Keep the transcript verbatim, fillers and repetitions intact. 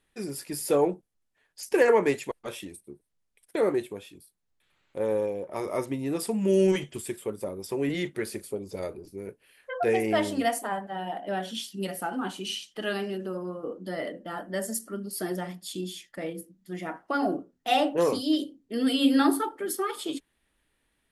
países que são extremamente machistas. Extremamente machistas. É, a- as meninas são muito sexualizadas, são hipersexualizadas, né? Uma coisa que eu acho Tem. engraçada, eu acho engraçado, não, acho estranho do, da- da- dessas produções artísticas do Japão é Ah, que, e não só produção artística,